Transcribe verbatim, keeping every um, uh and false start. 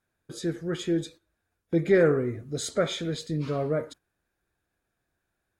Richard Viguerie, the specialist in directing.